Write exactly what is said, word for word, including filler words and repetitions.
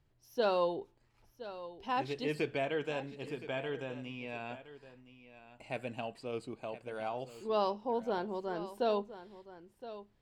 So, so Patch. Is it, dis- is it better than? Patch, is, is it better than, than the? Uh, better than the uh, Heaven helps those who help their elf. Well, hold on, hold on. Well, so, hold on, hold on. So,